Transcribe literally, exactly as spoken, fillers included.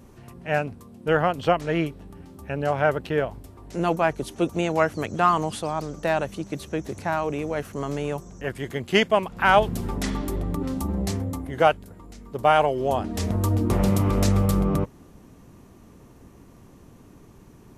and they're hunting something to eat, and they'll have a kill. Nobody could spook me away from McDonald's, so I doubt if you could spook a coyote away from a meal. If you can keep them out, you got the battle won.